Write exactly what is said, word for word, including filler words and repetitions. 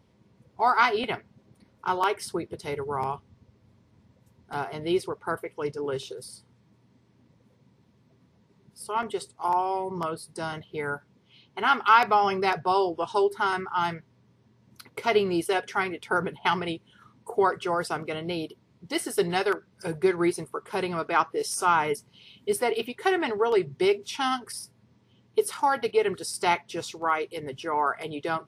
or I eat them. I like sweet potato raw, uh, and these were perfectly delicious. So I'm just almost done here. And I'm eyeballing that bowl the whole time I'm cutting these up, trying to determine how many quart jars I'm going to need. This is another a good reason for cutting them about this size, is that if you cut them in really big chunks, it's hard to get them to stack just right in the jar, and you don't